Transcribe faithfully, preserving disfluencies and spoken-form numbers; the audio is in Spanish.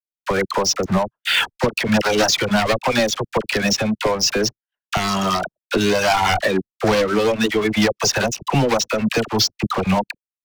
de cosas, ¿no? Porque me relacionaba con eso, porque en ese entonces uh, la, el pueblo donde yo vivía pues era así como bastante rústico, ¿no?